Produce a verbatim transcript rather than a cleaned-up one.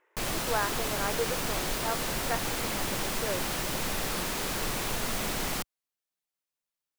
laughing, and I did the same, without suspecting the end of the good.